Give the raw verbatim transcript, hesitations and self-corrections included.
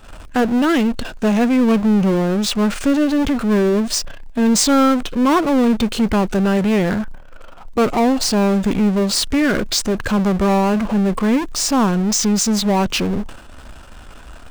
At night, the heavy wooden doors were fitted into grooves and served not only to keep out the night air, but also the evil spirits that come abroad when the great sun ceases watching.